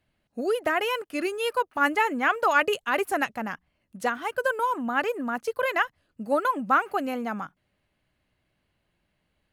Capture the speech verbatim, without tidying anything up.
ᱦᱩᱭ ᱫᱟᱲᱮᱭᱟᱱ ᱠᱤᱨᱤᱧᱤᱭᱟᱹ ᱠᱚ ᱯᱟᱸᱡᱟ ᱧᱟᱢ ᱫᱚ ᱟᱹᱰᱤ ᱟᱹᱲᱤᱥᱟᱱᱟᱜ ᱠᱟᱱᱟ ᱡᱟᱦᱟᱸᱭ ᱠᱚᱫᱚ ᱱᱚᱶᱟ ᱢᱟᱨᱮᱱ ᱢᱟᱹᱪᱤ ᱠᱚᱨᱮᱱᱟᱜ ᱜᱚᱱᱚᱝ ᱵᱟᱝ ᱠᱚ ᱧᱮᱞᱧᱟᱢᱟ ᱾